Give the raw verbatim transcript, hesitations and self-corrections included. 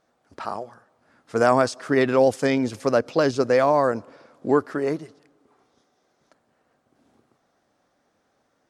and power. For thou hast created all things, and for thy pleasure they are and were created.